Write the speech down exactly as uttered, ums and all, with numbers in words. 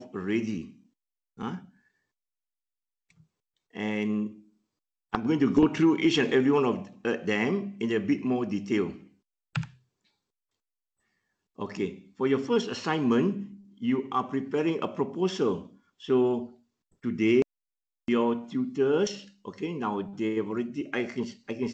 already. Huh? And I'm going to go through each and every one of them in a bit more detail. Okay, for your first assignment, you are preparing a proposal. So today, your tutors, okay, now they've already, I can, I can